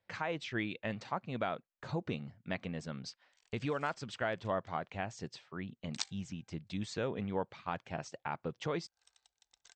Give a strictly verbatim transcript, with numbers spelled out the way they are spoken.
psychiatry and talking about coping mechanisms. If you are not subscribed to our podcast, it's free and easy to do so in your podcast app of choice.